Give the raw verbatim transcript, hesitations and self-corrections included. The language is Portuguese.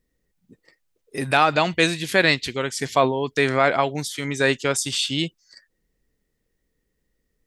E Dá, dá um peso diferente. Agora que você falou, teve vari- alguns filmes aí que eu assisti.